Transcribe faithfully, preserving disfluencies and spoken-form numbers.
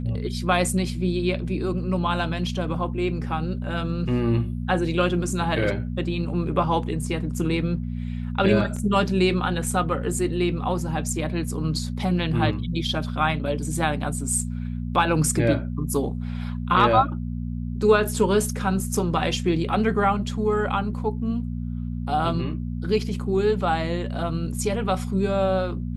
ich weiß nicht, wie, wie irgendein normaler Mensch da überhaupt leben kann. Ähm, hm. Also die Leute müssen da halt okay. verdienen, um überhaupt in Seattle zu leben. Aber ja. die meisten Leute leben an der Suburb, leben außerhalb Seattles und pendeln hm. halt in die Stadt rein, weil das ist ja ein ganzes Ballungsgebiet ja. und so. Aber ja. du als Tourist kannst zum Beispiel die Underground-Tour angucken. Ähm, mhm. Richtig cool, weil ähm, Seattle war früher